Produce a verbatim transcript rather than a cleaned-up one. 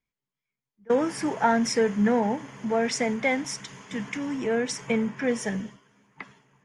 Those who answered no were sentenced to two years in prison.